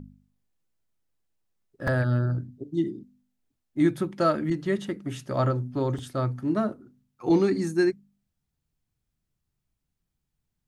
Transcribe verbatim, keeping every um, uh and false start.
Ee, bir YouTube'da video çekmişti aralıklı oruçlu hakkında. Onu izledik.